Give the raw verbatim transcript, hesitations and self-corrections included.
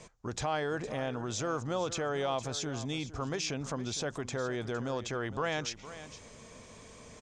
Retired and reserve military officers need permission from the Secretary of their military branch